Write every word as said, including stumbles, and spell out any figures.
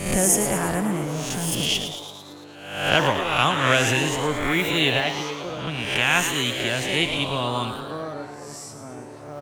Does it Adam May transmission? Several mountain residents were briefly evacuated from a gas leak yesterday. People along